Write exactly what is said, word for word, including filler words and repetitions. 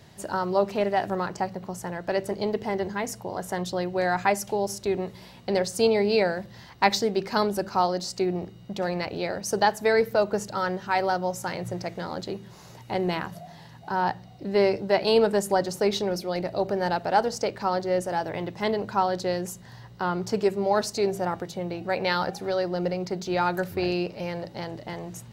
It's um, located at Vermont Technical Center, but it's an independent high school, essentially, where a high school student in their senior year actually becomes a college student during that year. So that's very focused on high-level science and technology and math. Uh, the, the aim of this legislation was really to open that up at other state colleges, at other independent colleges, um, to give more students that opportunity. Right now it's really limiting to geography and, and, and